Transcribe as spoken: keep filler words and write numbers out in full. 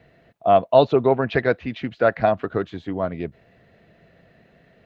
Um, also, go over and check out teach hoops dot com for coaches who want to get